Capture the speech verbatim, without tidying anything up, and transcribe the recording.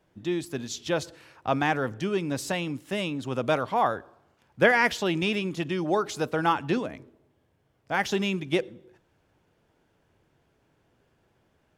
that it's just a matter of doing the same things with a better heart. They're actually needing to do works that they're not doing. They're actually needing to get